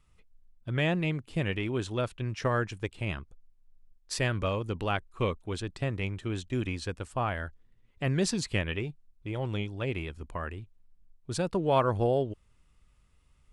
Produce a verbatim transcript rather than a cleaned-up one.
A man named Kennedy was left in charge of the camp. Sambo, the black cook, was attending to his duties at the fire, and Missus Kennedy, the only lady of the party, was at the water hole